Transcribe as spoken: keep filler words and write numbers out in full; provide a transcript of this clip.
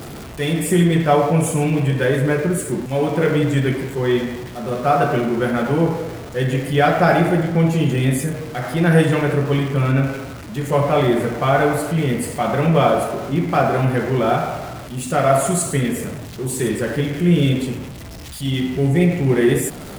tem que se limitar o consumo de dez metros cúbicos. Uma outra medida que foi adotada pelo governador é de que a tarifa de contingência aqui na região metropolitana de Fortaleza para os clientes padrão básico e padrão regular estará suspensa. Ou seja, aquele cliente que porventura esse